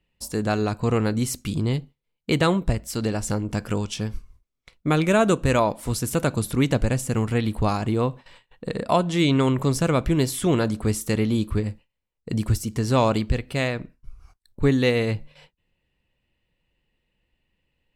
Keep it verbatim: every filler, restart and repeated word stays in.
dalla corona di spine e da un pezzo della Santa Croce. Malgrado però fosse stata costruita per essere un reliquario, eh, oggi non conserva più nessuna di queste reliquie, di questi tesori, perché quelle